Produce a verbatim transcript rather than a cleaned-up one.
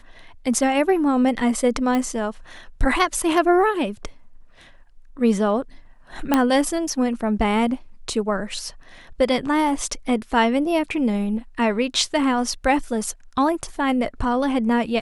And so every moment I said to myself, perhaps they have arrived. Result, my lessons went from bad to worse. But at last, at five in the afternoon, I reached the house breathless, only to find that Paula had not yet